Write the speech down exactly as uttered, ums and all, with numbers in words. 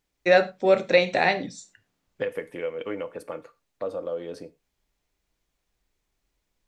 por treinta años. Efectivamente. Uy, no, qué espanto. Pasar la vida así.